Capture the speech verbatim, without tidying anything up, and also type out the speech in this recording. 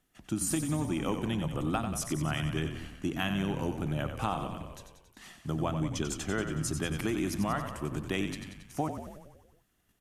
to signal the opening of the Landsgemeinde, the annual open-air parliament. The one we just heard, incidentally, is marked with the date fourteen.